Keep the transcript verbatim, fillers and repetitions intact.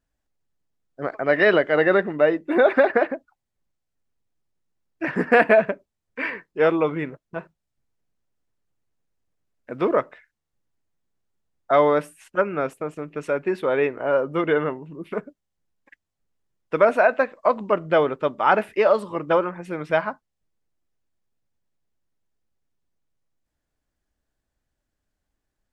انا أنا جاي لك، انا جاي لك من بعيد. يلا بينا. دورك. او استنى استنى استنى، انت سألتني سؤالين، آه، دوري انا المفروض. طب انا سألتك اكبر دولة، طب عارف ايه اصغر دولة من حيث المساحة؟